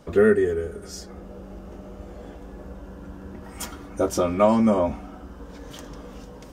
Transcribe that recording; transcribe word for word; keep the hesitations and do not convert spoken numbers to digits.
How dirty it is. That's a no-no.